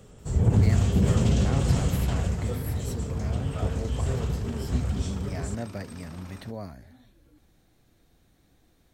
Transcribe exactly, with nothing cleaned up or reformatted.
Beobachteten sie die Indianer bei ihrem Ritual.